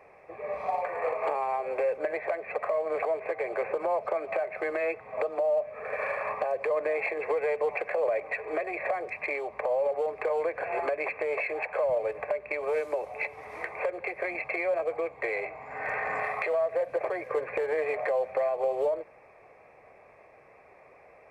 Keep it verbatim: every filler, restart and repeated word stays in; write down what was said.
And uh, many thanks for calling us once again, because the more contacts we make, the more uh, donations we're able to collect. Many thanks to you, Paul. I won't hold it because there's many stations calling. Thank you very much. seventy-three's to you and have a good day. Q R Z, the frequency, this is Golf Bravo one.